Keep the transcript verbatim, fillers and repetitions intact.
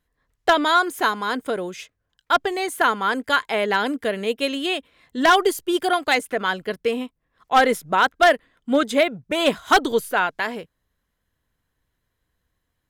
تمام سامان فروش اپنے سامان کا اعلان کرنے کے لیے لاؤڈ اسپیکروں کا استعمال کرتے ہیں اور اس بات پر مجھے بے حد غصہ آتا ہے۔